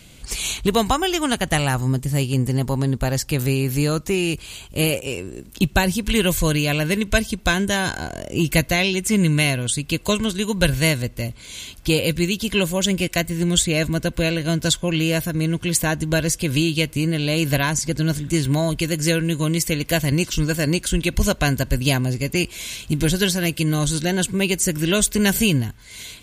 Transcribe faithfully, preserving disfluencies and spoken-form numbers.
Λοιπόν, πάμε λίγο να καταλάβουμε τι θα γίνει την επόμενη Παρασκευή, διότι ε, ε, υπάρχει πληροφορία, αλλά δεν υπάρχει πάντα η κατάλληλη έτσι ενημέρωση και ο κόσμος λίγο μπερδεύεται. Και επειδή κυκλοφόρησαν και κάτι δημοσιεύματα που έλεγαν ότι τα σχολεία θα μείνουν κλειστά την Παρασκευή, γιατί είναι, λέει, δράση για τον αθλητισμό και δεν ξέρουν οι γονείς τελικά θα ανοίξουν, δεν θα ανοίξουν και πού θα πάνε τα παιδιά μας. Γιατί οι περισσότερες ανακοινώσεις λένε, ας πούμε, για τις εκδηλώσεις στην Αθήνα.